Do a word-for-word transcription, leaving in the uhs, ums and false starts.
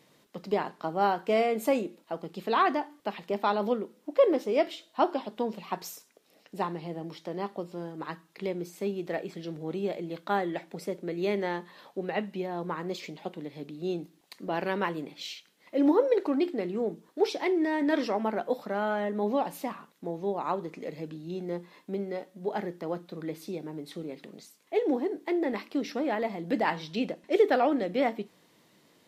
بطبيعة القضاء كان سيب هوكا كيف العادة طرح الكاف على ظله، وكان ما سيبش هوكا يحطوهم في الحبس. زعما هذا مش تناقض مع كلام السيد رئيس الجمهورية اللي قال الحبوسات مليانة ومعبية وما عندناش فين نحطوا للإرهابيين برا، ما عليناش. المهم من كرونيكنا اليوم مش أن نرجع مرة أخرى لموضوع الساعة، موضوع عودة الإرهابيين من بؤر التوتر لا سيما من سوريا لتونس. المهم أن نحكيو شوية على هالبدعة الجديدة اللي طلعونا بها في